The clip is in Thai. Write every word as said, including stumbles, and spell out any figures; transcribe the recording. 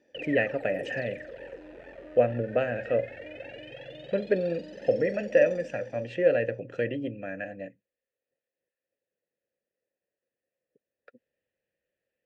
ที่ย้ายเข้าไปอ่ะใช่วางมุมบ้านเขามันเป็นผมไม่มั่นใจว่าเป็นศาสตร์ความเชื่ออะไรแต่ผมเคยได้ยินมานะอันเนี้ย